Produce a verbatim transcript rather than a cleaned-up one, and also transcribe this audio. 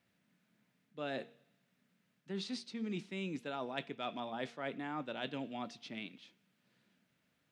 But there's just too many things that I like about my life right now that I don't want to change.